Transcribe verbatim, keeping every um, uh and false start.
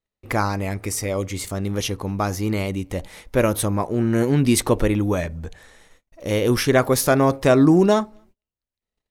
cane, anche se oggi si fanno invece con basi inedite, però insomma un, un disco per il web. E uscirà questa notte a Luna.